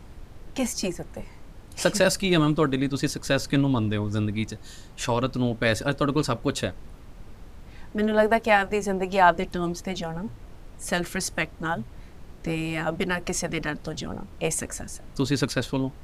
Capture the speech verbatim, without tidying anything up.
किस चीज़ उत्ते सक्सैस की है मैम तुहाडे लई तुसीं सक्सैस किहनूं मंनदे हो जिंदगी च शोहरत नूं पैसे अज तुहाडे कोल सब कुछ है मैनूं लगदा कि आपदी जिंदगी आपदे टर्म्स ते जाना सैल्फ रिस्पैक्ट नाल ते बिना किसी दे डर तो जाना ये सक्सैस है तुसीं सक्सैसफुल हो